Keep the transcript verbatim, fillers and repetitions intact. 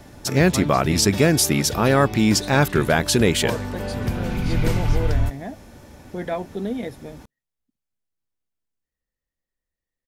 antibodies against these I R Ps after vaccination. कोई doubt तो नहीं है इसमें।